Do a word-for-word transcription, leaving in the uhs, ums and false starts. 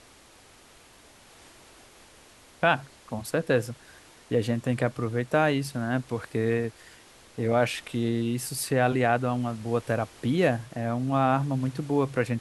Ah, com certeza. E a gente tem que aproveitar isso, né? Porque eu acho que isso ser aliado a uma boa terapia é uma arma muito boa para a gente